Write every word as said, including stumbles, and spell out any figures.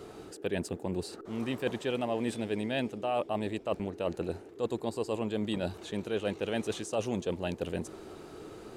experiență în condus. Din fericire n-am avut niciun eveniment, dar am evitat multe altele. Totul constă să ajungem bine și întregi la intervenție și să ajungem la intervenție.